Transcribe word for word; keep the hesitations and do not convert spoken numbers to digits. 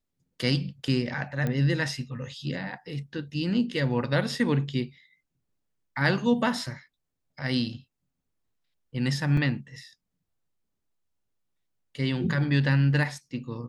que hay que a través de la psicología esto tiene que abordarse porque algo pasa ahí, en esas mentes, que hay un cambio tan drástico